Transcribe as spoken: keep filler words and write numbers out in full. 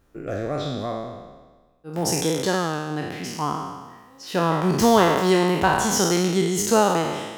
Bon, c'est quelqu'un, on appuie sur un, sur un bouton et puis on est parti sur des milliers d'histoires, mais